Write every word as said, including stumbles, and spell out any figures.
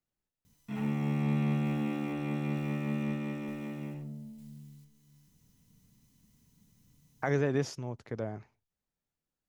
حاجة زي ديس نوت كده يعني.